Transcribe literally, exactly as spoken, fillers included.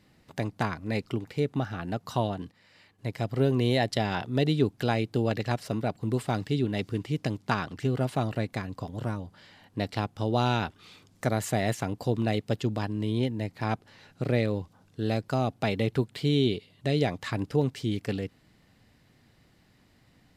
ต่างๆในกรุงเทพมหานครนะครับเรื่องนี้อาจจะไม่ได้อยู่ไกลตัวนะครับสำหรับคุณผู้ฟังที่อยู่ในพื้นที่ต่างๆที่รับฟังรายการของเรานะครับเพราะว่ากระแสสังคมในปัจจุบันนี้นะครับเร็วและก็ไปได้ทุกที่ได้อย่างทันท่วงทีกันเลย